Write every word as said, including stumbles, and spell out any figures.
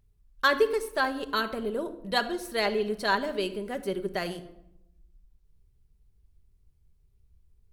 అధిక స్థాయి ఆటలలో డబుల్స్ ర్యాలీలు చాలా వేగంగా జరుగుతాయి.